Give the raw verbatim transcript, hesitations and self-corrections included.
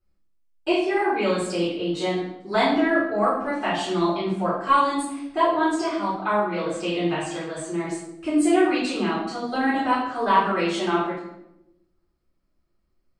If you're a real estate agent, lender, or professional in Fort Collins that wants to help our real estate investor listeners, consider reaching out to learn about collaboration opportunities.